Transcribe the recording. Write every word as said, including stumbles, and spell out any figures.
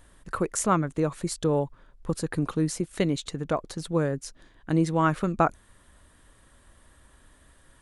The quick slam of the office door put a conclusive finish to the doctor's words, and his wife went back